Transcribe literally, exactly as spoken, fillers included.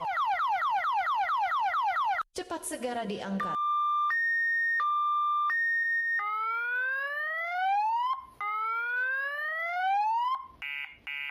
Cepat segera diangkat.